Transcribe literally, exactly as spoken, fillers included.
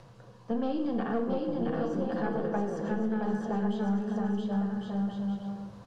The main and out main and out covered by scrutinized sunshine.